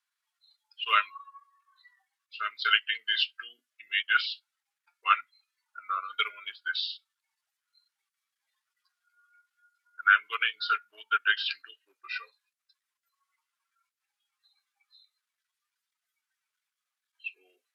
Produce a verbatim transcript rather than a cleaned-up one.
So I'm so I'm selecting these two images, one and another one is this, and I'm going to insert both the text into Photoshop. So